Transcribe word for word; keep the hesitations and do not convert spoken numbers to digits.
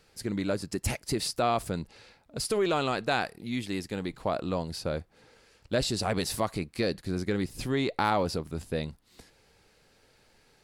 There's going to be loads of detective stuff, and a storyline like that usually is going to be quite long. So let's just hope it's fucking good, because there's going to be three hours of the thing.